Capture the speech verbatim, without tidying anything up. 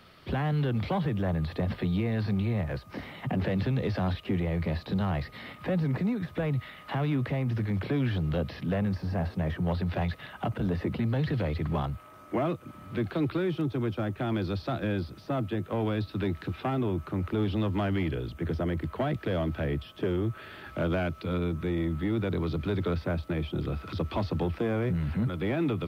planned and plotted Lennon's death for years and years. And Fenton is our studio guest tonight. Fenton, can you explain how you came to the conclusion that Lennon's assassination was, in fact, a politically motivated one? Well, the conclusion to which I come is, a su is subject always to the final conclusion of my readers, because I make it quite clear on page two uh, that uh, the view that it was a political assassination is a, is a possible theory. Mm-hmm. And at the end of the